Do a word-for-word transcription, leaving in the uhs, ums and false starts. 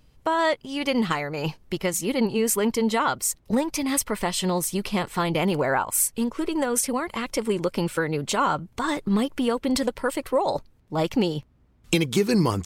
But you didn't hire me because you didn't use LinkedIn Jobs. LinkedIn has professionals you can't find anywhere else, including those who aren't actively looking for a new job, but might be open to the perfect role, like me. In a given month,